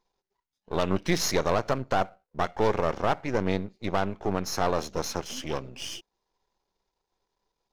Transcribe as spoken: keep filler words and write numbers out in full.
La notícia de l'atemptat va córrer ràpidament i van començar les desercions.